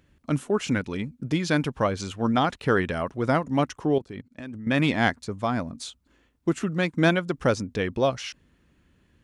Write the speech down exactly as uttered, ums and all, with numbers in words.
Unfortunately, these enterprises were not carried out without much cruelty and many acts of violence, which would make men of the present day blush.